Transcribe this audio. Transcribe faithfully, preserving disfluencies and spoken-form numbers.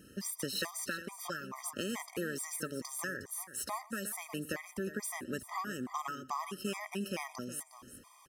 To show stunning flowers and irresistible desserts. Start by saving thirty-three percent with Prime on body care and candles.